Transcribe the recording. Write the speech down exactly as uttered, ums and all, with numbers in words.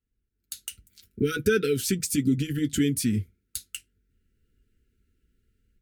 One third of sixty go give you twenty.